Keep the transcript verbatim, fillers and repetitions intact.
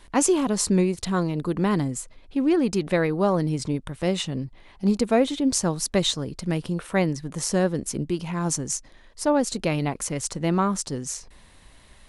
As he had a smooth tongue and good manners, he really did very well in his new profession, and he devoted himself specially to making friends with the servants in big houses, so as to gain access to their masters.